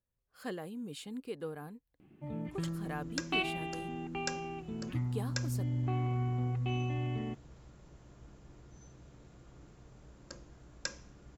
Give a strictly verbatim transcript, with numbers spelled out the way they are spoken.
خلائی مشن کے دوران کچھ خرابی پیش آ گئی تو کیا ہو سکتا؟